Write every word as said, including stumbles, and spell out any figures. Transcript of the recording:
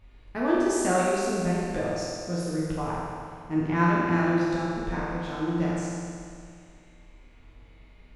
"I want to sell you some bank bills," was the reply, and Adam Adams dumped the package on the desk.